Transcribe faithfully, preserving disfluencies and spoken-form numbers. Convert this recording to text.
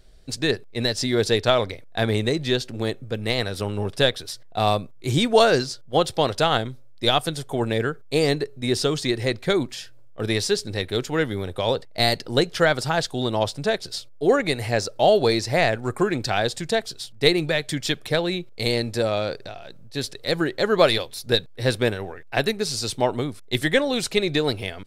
did in that C U S A title game. I mean, they just went bananas on North Texas. Um, he was, once upon a time, the offensive coordinator and the associate head coach, or the assistant head coach, whatever you want to call it, at Lake Travis High School in Austin, Texas. Oregon has always had recruiting ties to Texas, dating back to Chip Kelly and uh, uh, just every everybody else that has been at Oregon. I think this is a smart move. If you're going to lose Kenny Dillingham,